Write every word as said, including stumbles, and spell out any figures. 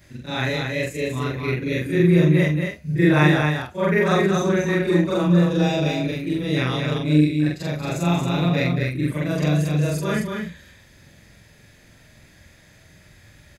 है ऐसे मार्केट में, फिर भी हमने दिलाया फोर्टी थाउजेंड के ऊपर हमने दिलाया बैंक निफ्टी में। यहाँ पर भी अच्छा खासा हमारा बैंक निफ्टी फटा चालीस पचास पॉइंट